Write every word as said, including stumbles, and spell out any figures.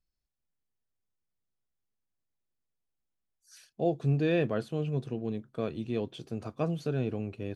어, 근데 말씀하신 거 들어보니까 이게 어쨌든 닭가슴살이나 이런 게